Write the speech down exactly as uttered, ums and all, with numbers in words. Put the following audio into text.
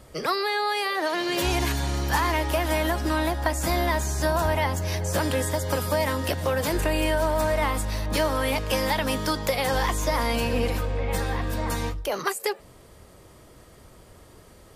No me voy a dormir para que el reloj no le pasen las horas. Sonrisas por fuera aunque por dentro lloras. Yo voy a quedarme y tú te vas a ir. ¿Qué más te